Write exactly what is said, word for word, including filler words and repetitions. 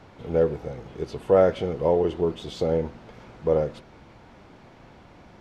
and everything. It's a fraction. It always works the same, but I